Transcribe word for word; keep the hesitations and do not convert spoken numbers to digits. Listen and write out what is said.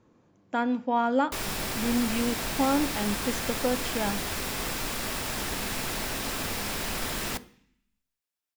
Tan Hwa Luck, Lim Yew Kuan and Christopher Chia.